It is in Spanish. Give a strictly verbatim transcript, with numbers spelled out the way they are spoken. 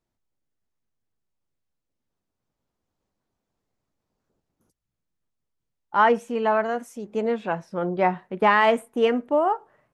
Ay, sí, la verdad sí, tienes razón, ya, ya es tiempo